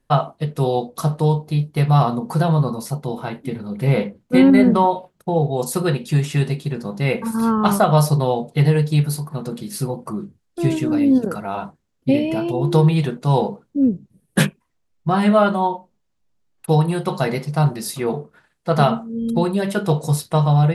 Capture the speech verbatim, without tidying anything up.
あ、えっと、果糖って言って、まあ、あの、果物の砂糖入っているので、う天然ん。の糖をすぐに吸収できるので、ああ。朝はそのエネルギー不足の時すごくう吸収がいいかん。らえ入れて、あとオートえ、ミールと、うん。前はあの、豆乳とか入れてたんですよ。たえだ、豆え、乳はちょっとコスパが悪